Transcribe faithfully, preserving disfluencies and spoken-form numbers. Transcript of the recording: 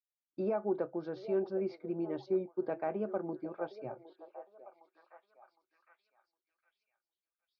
Hi ha hagut acusacions de discriminació hipotecària per motius racials.